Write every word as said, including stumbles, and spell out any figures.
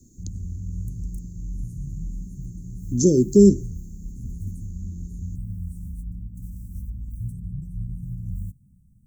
Джой, ты?